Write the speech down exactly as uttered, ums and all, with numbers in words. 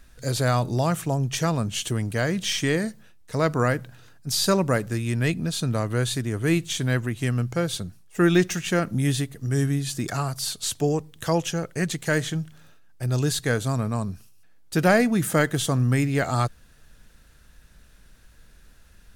as our lifelong challenge to engage, share, collaborate, and celebrate the uniqueness and diversity of each and every human person. Through literature, music, movies, the arts, sport, culture, education, and the list goes on and on. Today we focus on media art.